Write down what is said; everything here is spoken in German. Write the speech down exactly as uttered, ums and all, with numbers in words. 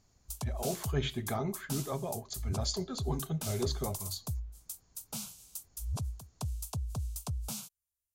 Der aufrechte Gang führt aber auch zur Belastung des unteren Teils des Körpers.